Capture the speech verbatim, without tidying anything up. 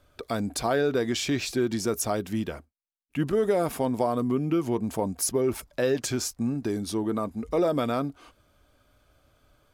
ein Teil der Geschichte dieser Zeit wider. Die Bürger von Warnemünde wurden von zwölf Ältesten, den sogenannten Oellermännern,